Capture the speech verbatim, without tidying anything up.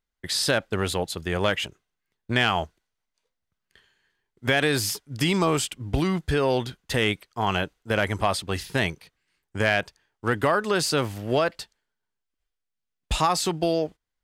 accept the results of the election. Now, that is the most blue-pilled take on it that I can possibly think, that regardless of what possible